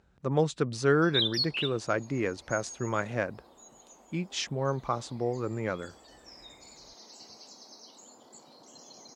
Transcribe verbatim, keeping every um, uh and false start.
The most absurd and ridiculous ideas passed through my head, each more impossible than the other.